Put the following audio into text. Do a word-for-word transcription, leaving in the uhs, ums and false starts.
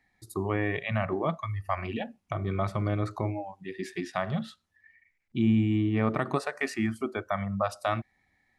Estuve en Aruba con mi familia, también más o menos como dieciséis años. Y otra cosa que sí disfruté también bastante